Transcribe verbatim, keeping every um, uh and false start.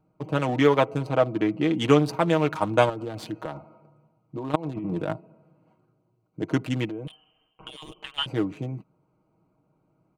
못하는 우리와 같은 사람들에게 이런 사명을 감당하게 하실까? 놀라운 일입니다. 그 비밀은 세우신